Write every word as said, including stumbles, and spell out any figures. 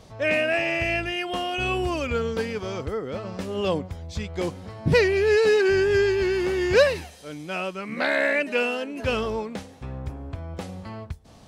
And anyone who wouldn't leave her alone, she'd go, hey, another man done gone.